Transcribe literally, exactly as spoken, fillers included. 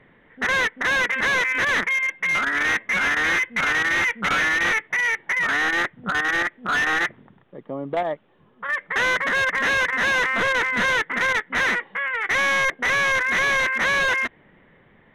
They're coming back.